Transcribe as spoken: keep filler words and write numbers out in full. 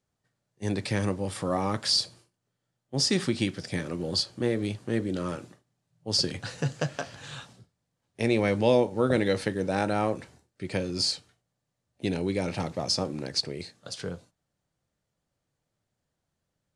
into Cannibal Ferox. We'll see if we keep with cannibals. Maybe, maybe not. We'll see. Anyway, well, we're going to go figure that out because, you know, we got to talk about something next week. That's true.